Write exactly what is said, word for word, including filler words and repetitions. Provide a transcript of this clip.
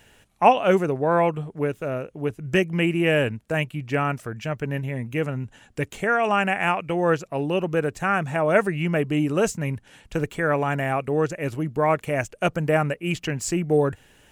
all over the world with uh, with big media. And thank you, John, for jumping in here and giving the Carolina Outdoors a little bit of time. However, you may be listening to the Carolina Outdoors as we broadcast up and down the eastern seaboard.